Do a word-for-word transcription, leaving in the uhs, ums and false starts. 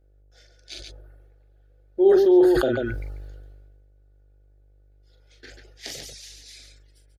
Ur twufqem.